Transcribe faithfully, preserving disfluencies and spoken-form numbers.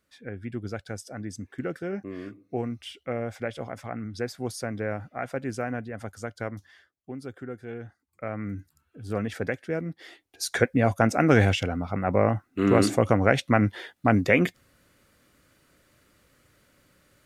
äh, wie du gesagt hast, an diesem Kühlergrill mhm. und äh, vielleicht auch einfach an dem Selbstbewusstsein der Alpha-Designer, die einfach gesagt haben, unser Kühlergrill ähm, soll nicht verdeckt werden. Das könnten ja auch ganz andere Hersteller machen, aber mhm. du hast vollkommen recht, man, man denkt,